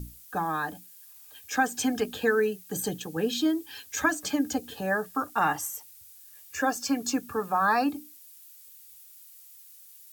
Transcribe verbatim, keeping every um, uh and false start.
God. Trust him to carry the situation. Trust him to care for us. Trust him to provide